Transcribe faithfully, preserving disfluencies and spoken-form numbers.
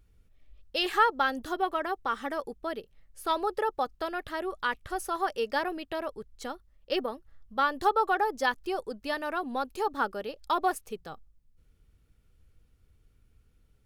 ଏହା ବାନ୍ଧବଗଡ଼ ପାହାଡ଼ ଉପରେ ସମୁଦ୍ର ପତ୍ତନଠାରୁ ଆଠଶହ ଏଗାର ମିଟର ଉଚ୍ଚ ଏବଂ ବାନ୍ଧବଗଡ଼ ଜାତୀୟ ଉଦ୍ୟାନର ମଧ୍ୟଭାଗରେ ଅବସ୍ଥିତ ।